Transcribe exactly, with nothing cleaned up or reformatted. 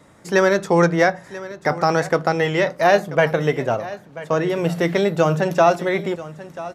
इसलिए मैंने छोड़ दिया, कप्तान वाइस कप्तान नहीं लिया, एज बैटर लेके जा रहा हूँ। सॉरी ये मिस्टेकनली जॉनसन चार्ल्स मेरी टीम